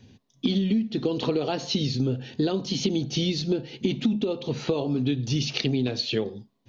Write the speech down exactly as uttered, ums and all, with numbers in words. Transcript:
Il lutte contre le racisme, l'antisémitisme et toute autre forme de discrimination.